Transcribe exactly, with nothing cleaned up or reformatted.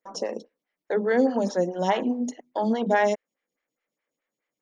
The room was enlightened only by